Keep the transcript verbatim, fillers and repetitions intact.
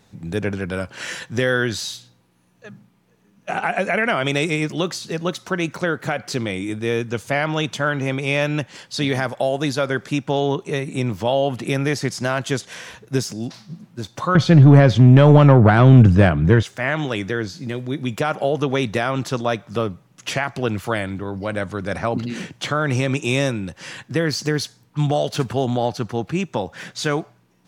Da, da, da, da. There's, I, I don't know. I mean, it, it looks it looks pretty clear cut to me. The the family turned him in, so you have all these other people involved in this. It's not just this this person who has no one around them. There's family. There's you know we, we got all the way down to like the chaplain friend or whatever that helped mm-hmm. turn him in. There's there's multiple multiple people. So